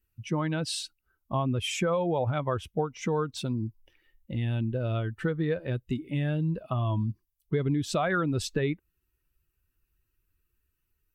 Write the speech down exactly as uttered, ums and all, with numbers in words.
join us on the show. We'll have our sports shorts and and uh, trivia at the end. Um, we have a new sire in the state.